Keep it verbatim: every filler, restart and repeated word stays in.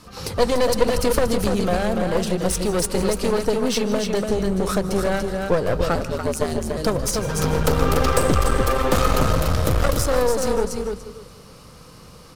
أذنت بالاحتفاظ بهما من أجل مسك واستهلاك وترويج المادة المخدرة والأبحاث لا تزال متواصلة. أوصى وزير